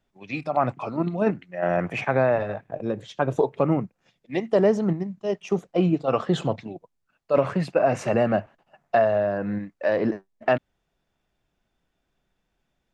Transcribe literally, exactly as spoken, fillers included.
ودي طبعا القانون مهم، يعني مفيش حاجه، لا مفيش حاجه فوق القانون. ان انت لازم ان انت تشوف اي تراخيص مطلوبه، تراخيص بقى سلامه، آم، آه،